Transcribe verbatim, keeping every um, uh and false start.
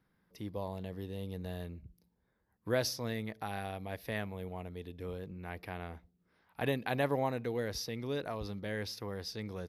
T-ball and everything. And then wrestling, uh, my family wanted me to do it, and I kind of, I didn't, I never wanted to wear a singlet. I was embarrassed to wear a singlet.